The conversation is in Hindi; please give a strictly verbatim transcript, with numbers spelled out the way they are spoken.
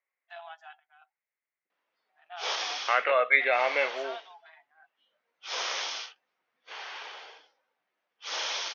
वहाँ जाने का है ना। हाँ तो अभी जहाँ मैं हूँ